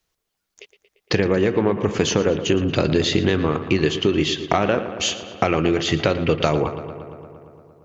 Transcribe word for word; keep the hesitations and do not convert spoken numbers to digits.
Treballa com a professora adjunta de cinema i d'estudis àrabs a la Universitat d'Ottawa.